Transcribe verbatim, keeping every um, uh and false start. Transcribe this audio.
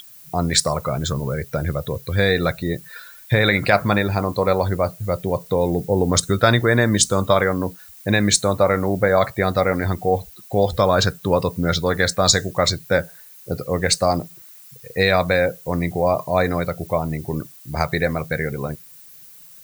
Annista alkaen, niin se on ollut erittäin hyvä tuotto heilläkin. Heilläkin Capmanillähän on todella hyvä, hyvä tuotto ollut. ollut. Mielestäni kyllä tämä niin kuin enemmistö on tarjonnut, enemmistö on tarjonnut, U B ja Aktia on tarjonnut ihan koht, kohtalaiset tuotot myös, että oikeastaan se, kuka sitten, että oikeastaan E A B on niin kuin ainoita, kuka on niin kuin vähän pidemmällä periodilla